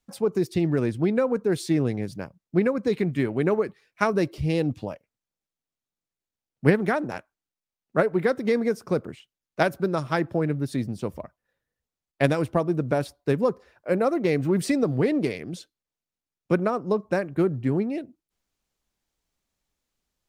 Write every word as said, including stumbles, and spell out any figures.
That's what this team really is. We know what their ceiling is now. We know what they can do. We know what how they can play. We haven't gotten that, right? We got the game against the Clippers. That's been the high point of the season so far. And that was probably the best they've looked. In other games, we've seen them win games, but not look that good doing it.